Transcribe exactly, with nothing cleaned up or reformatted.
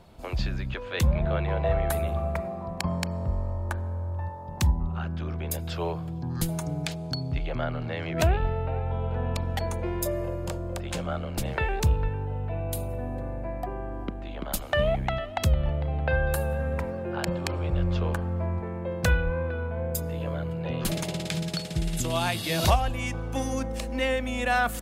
اون چیزی که فکر میکنی و نمیبینی از دوربین تو دیگه منو نمیبینی، دیگه منو نمیبینی، دیگه منو نمیبینی از دوربین تو دیگه منو نمیبینی. تو اگه حالیت بود نمیرفت